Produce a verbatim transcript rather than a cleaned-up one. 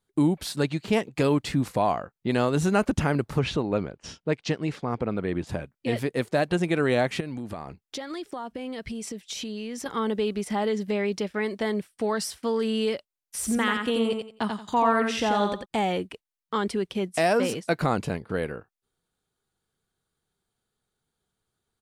oops, like you can't go too far. You know, this is not the time to push the limits. Like gently flop it on the baby's head. Yeah. If if that doesn't get a reaction, move on. Gently flopping a piece of cheese on a baby's head is very different than forcefully smacking, smacking a hard-shelled egg onto a kid's As face. As a content creator,